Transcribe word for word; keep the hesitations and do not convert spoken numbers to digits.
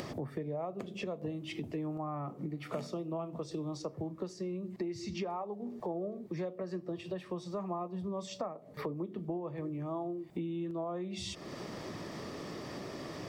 o feriado de Tiradentes, que tem uma identificação enorme com a segurança pública, sem ter esse diálogo com os representantes das Forças Armadas do nosso estado. Foi muito boa a reunião e nós